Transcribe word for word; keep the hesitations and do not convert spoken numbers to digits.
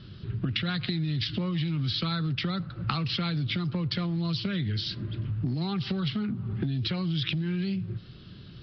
We're tracking the explosion of the Cybertruck outside the Trump Hotel in Las Vegas. Law enforcement and the intelligence community